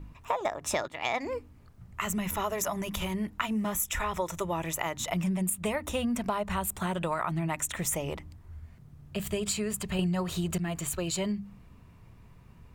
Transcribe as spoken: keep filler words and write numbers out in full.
Hello, children. As my father's only kin, I must travel to the water's edge and convince their king to bypass Platador on their next crusade. If they choose to pay no heed to my dissuasion,